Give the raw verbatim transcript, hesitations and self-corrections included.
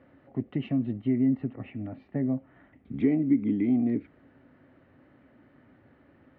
roku tysiąc dziewięćset osiemnastego. Dzień wigilijny